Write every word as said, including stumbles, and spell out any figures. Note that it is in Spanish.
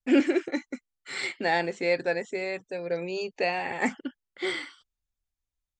No, no es cierto, no es cierto, bromita.